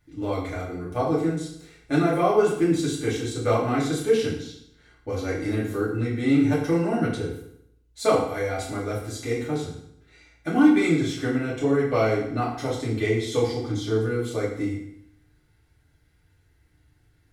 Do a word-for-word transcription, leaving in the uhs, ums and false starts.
log cabin Republicans, and I've always been suspicious about my suspicions. Was I inadvertently being heteronormative? So I asked my leftist gay cousin, am I being discriminatory by not trusting gay social conservatives like the